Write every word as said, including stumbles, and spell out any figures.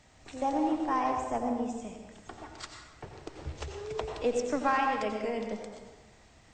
seventy-five seventy-six. It's provided a good